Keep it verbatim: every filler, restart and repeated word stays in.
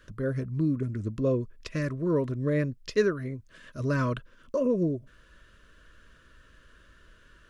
The bear had moved under the blow. Tad whirled and ran, tithering aloud. "Oh!"